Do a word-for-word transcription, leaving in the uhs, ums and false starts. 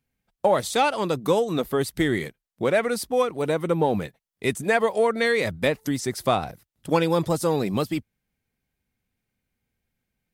Or a shot on the goal in the first period. Whatever the sport, whatever the moment. It's never ordinary at Bet three sixty-five. twenty-one plus only. Must be